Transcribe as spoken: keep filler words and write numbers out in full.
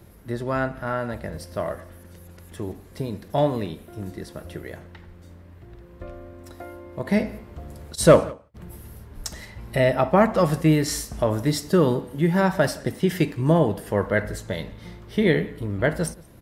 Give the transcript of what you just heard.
this one, and I can start to tint only in this material. Okay, so uh, apart of this of this tool, you have a specific mode for Vertex Paint. Here in Vertex